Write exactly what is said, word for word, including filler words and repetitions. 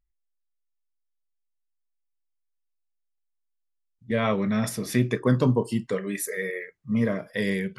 Ya, buenazo. Sí, te cuento un poquito, Luis. Eh, mira, eh,